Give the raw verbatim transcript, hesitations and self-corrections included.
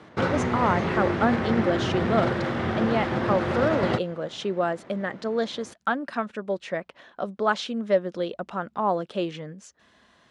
It was odd how un-English she looked, and yet how thoroughly English she was in that delicious, uncomfortable trick of blushing vividly upon all occasions.